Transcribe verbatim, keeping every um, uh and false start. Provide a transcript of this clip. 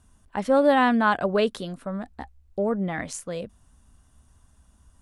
I feel that I am not awaking from ordinary sleep.